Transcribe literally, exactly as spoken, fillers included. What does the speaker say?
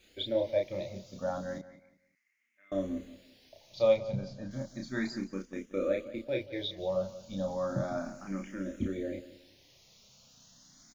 There's no effect when it hits the ground or anything. Um, so like I said, it's, it's very simplistic, but like if you play Gears of War, you know, or uh, Unreal Tournament three or anything,